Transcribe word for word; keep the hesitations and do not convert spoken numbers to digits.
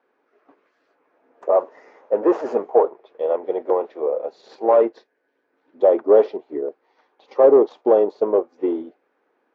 Um, and this is important, and I'm going to go into a, a slight digression here to try to explain some of the